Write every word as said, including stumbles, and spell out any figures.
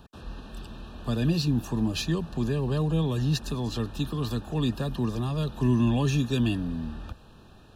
Per a més informació podeu veure la llista dels articles de qualitat ordenada cronològicament.